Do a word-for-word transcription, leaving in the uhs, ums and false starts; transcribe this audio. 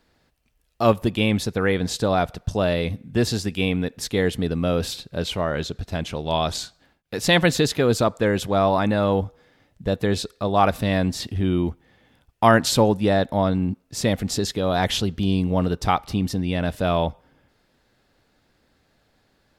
of the games that the Ravens still have to play, this is the game that scares me the most as far as a potential loss. San Francisco is up there as well. I know that there's a lot of fans who aren't sold yet on San Francisco actually being one of the top teams in the N F L.